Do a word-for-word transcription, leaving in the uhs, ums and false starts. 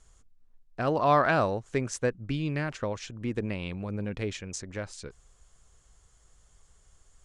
L R L thinks that B natural should be the name when the notation suggests it.